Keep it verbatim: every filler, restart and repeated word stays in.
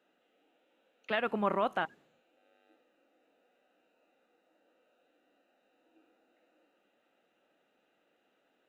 Claro, como rota.